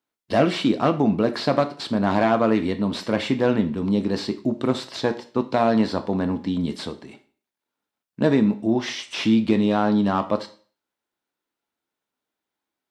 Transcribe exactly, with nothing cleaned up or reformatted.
Další album Black Sabbath jsme nahrávali v jednom strašidelném domě, kde si uprostřed totálně zapomenutý nicoty. Nevím už, čí geniální nápad